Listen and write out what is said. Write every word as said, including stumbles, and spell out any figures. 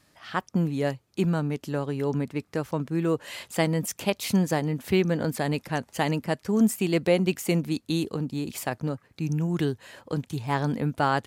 hatten wir immer mit Loriot, mit Victor von Bülow, seinen Sketchen, seinen Filmen und seine, seinen Cartoons, die lebendig sind wie eh und je. Ich sag nur die Nudel und die Herren im Bad.